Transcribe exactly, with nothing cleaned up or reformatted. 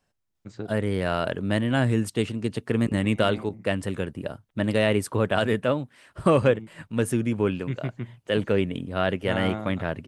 Sir. अरे यार, मैंने ना हिल स्टेशन के चक्कर में नैनीताल को हम्म। कैंसिल कर दिया। मैंने कहा यार इसको हटा देता हूँ और हम्म। मसूरी बोल लूँगा। चल कोई नहीं, हार गया ना, एक पॉइंट हाँ। हार